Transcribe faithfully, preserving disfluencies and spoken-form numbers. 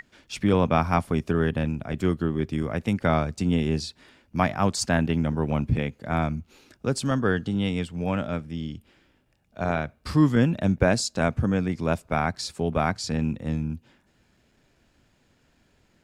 spiel about halfway through it, and I do agree with you. I think uh, Digne is my outstanding number one pick. Um, let's remember, Digne is one of the uh, proven and best uh, Premier League left backs, full backs in in